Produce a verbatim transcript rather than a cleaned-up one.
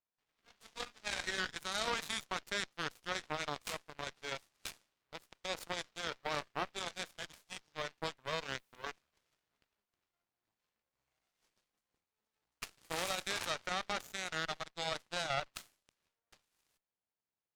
Here is I always use my tape for a straight line on something like this. That's the best way to do it. While I'm doing this, maybe Steve can go ahead and plug the motor into it. So what I did is I found my center. I'm going to go like that.